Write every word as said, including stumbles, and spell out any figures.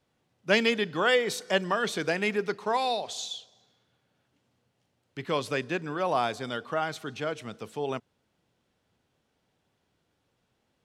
They needed grace and mercy. They needed the cross because they didn't realize in their cries for judgment the full